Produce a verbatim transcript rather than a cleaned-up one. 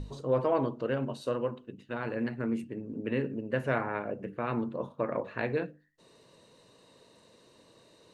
بص، هو طبعا الطريقة مؤثرة برضه في الدفاع، لأن إحنا مش بن... بن- بندافع دفاع متأخر أو حاجة.